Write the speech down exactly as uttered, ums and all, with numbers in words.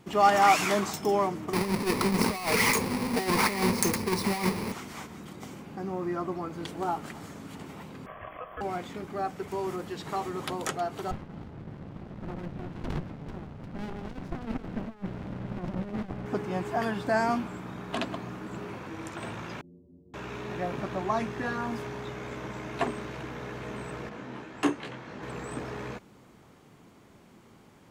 dry out and then store them for the winter inside all the fences, this one and all the other ones as well. Or I shrink wrap the boat or just cover the boat, wrap it up. Put the antennas down. I gotta put the light down.